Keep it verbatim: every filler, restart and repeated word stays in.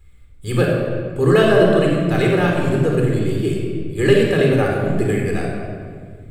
இவர் பொருளாதாரத் துறையின் தலைவராக இருந்தவர்களிலேயே இளைய தலைவராகவும் திகழ்கிறார்.